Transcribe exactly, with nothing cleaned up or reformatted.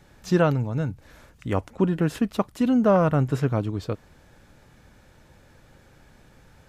지라는 거는 옆구리를 슬쩍 찌른다라는 뜻을 가지고 있어.